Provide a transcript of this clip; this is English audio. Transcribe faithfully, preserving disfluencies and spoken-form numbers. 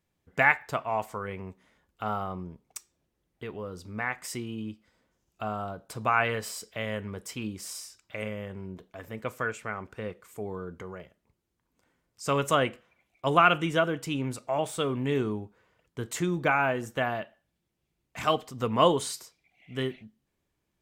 back to offering. Um, it was Maxey, uh, Tobias, and Matisse, and I think a first round pick for Durant. So it's like a lot of these other teams also knew the two guys that helped the most that